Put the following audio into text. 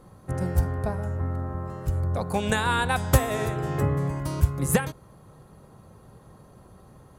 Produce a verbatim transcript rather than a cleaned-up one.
T'en as pas, tant qu'on a la paix, mes amis.